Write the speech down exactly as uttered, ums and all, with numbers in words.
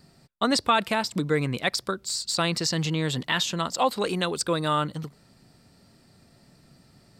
On this podcast, we bring in the experts, scientists, engineers, and astronauts, all to let you know what's going on in the